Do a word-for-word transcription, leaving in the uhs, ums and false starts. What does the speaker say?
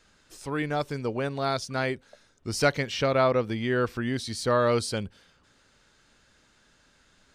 three nothing the win last night, the second shutout of the year for U C Saros. And